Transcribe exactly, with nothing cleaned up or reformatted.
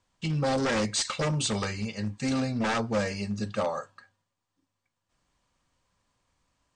Walking my legs clumsily and feeling my way in the dark.